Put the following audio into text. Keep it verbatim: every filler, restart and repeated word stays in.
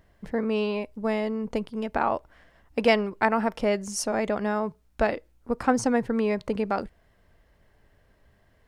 for me when thinking about, again, I don't have kids, so I don't know, but what comes to mind for me, I'm thinking about